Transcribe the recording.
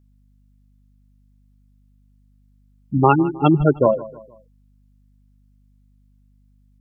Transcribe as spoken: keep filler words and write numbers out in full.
Mae'n anhygoel.